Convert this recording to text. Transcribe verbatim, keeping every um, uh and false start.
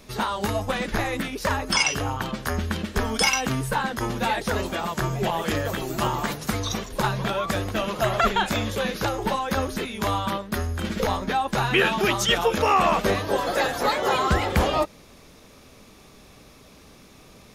唱我会陪你晒太阳，不带雨伞，不带手表，不慌也不忙，翻个跟头和平进水，生活有希望。忘掉烦恼，面对疾风吧！